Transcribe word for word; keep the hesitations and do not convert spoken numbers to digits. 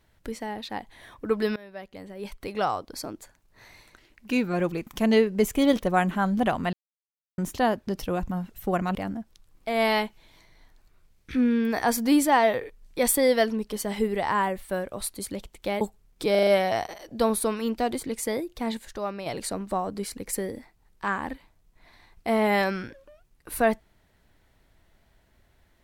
isär så här. Och då blir man ju verkligen så här jätteglad och sånt. Gud vad roligt. Kan du beskriva lite vad den handlar om? Eller känsla du tror att man får med den? Eh, mm, alltså det är så här, jag säger väldigt mycket så här hur det är för oss dyslektiker. Och eh, de som inte har dyslexi kanske förstår mer liksom vad dyslexi är. Eh, för att